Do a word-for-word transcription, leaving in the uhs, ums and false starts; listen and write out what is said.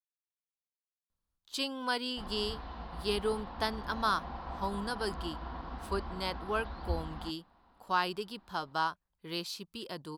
ꯆꯤꯡ ꯃꯔꯤꯒꯤ ꯌꯦꯔꯨꯝ ꯇꯟ ꯑꯃ ꯍꯧꯅꯕꯒꯤ ꯐꯨꯗ ꯅꯦꯠꯋꯥꯔꯛ ꯀꯣꯝꯒꯤ ꯈ꯭ꯋꯥꯏꯗꯒꯤ ꯐꯕ ꯔꯦꯁꯤꯄꯤ ꯑꯗꯨ